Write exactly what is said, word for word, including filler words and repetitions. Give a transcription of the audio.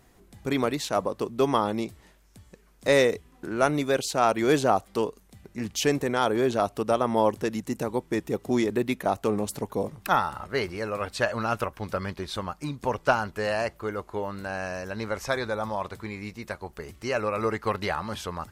prima di sabato, domani è l'anniversario esatto, il centenario esatto dalla morte di Tita Coppetti, a cui è dedicato il nostro coro. Ah, vedi, allora c'è un altro appuntamento insomma importante, è eh, quello con eh, l'anniversario della morte, quindi di Tita Coppetti. Allora lo ricordiamo, insomma,